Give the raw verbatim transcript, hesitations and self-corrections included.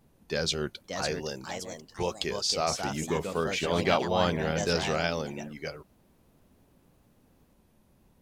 desert, desert island. island. Book it, Safi. You go first. You only got one. You're on a desert island. You got to.